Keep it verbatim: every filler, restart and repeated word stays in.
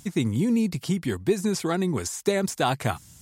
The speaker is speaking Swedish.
Everything you need to keep your business running with Stamps dot com.